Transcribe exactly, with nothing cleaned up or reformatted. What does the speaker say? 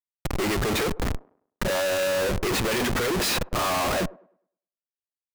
three D printer. Uh, it's ready to print. Uh,